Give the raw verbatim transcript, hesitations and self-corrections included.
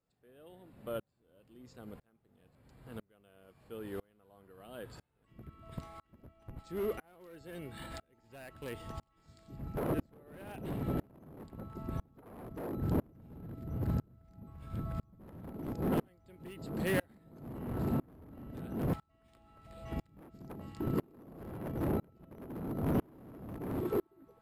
Spill, but at least I'm attempting it, and I'm gonna fill you in along the ride. Two hours in, exactly. That's where we're at. Huntington Beach Pier.